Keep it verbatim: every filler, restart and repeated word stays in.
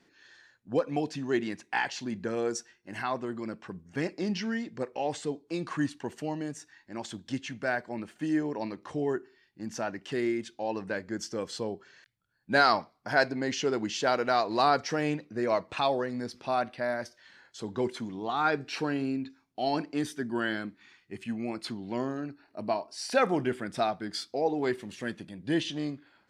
what Multi-Radiance actually does and how they're going to prevent injury, but also increase performance and also get you back on the field, on the court, inside the cage, all of that good stuff. So now I had to make sure that we shouted out Live Train. They are powering this podcast. So go to Live Trained on Instagram if you want to learn about several different topics, all the way from strength and conditioning,